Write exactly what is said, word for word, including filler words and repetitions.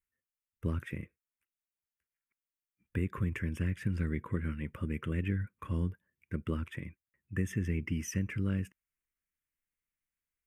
Blockchain. Bitcoin transactions are recorded on a public ledger called the blockchain. This is a decentralized